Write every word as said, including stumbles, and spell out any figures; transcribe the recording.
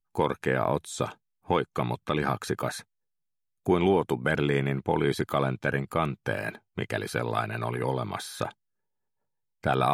korkea otsa, hoikka mutta lihaksikas, kuin luotu Berliinin poliisikalenterin kanteen, mikäli sellainen oli olemassa. Tällä